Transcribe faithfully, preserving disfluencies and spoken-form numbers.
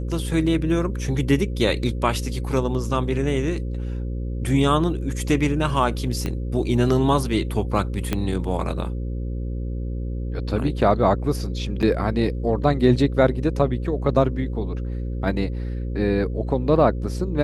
rahatlıkla söyleyebiliyorum. Çünkü dedik ya, ilk baştaki kuralımızdan biri neydi? Dünyanın üçte birine hakimsin. Bu inanılmaz bir toprak bütünlüğü bu arada. Ya tabii ki abi haklısın. Şimdi hani oradan gelecek vergi de tabii ki o kadar büyük olur. Hani e, o konuda da haklısın ve